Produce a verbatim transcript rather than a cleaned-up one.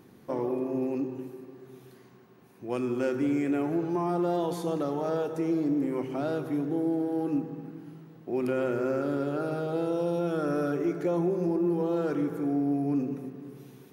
والذين هم على صلواتهم يحافظون أولئك هم الوارثون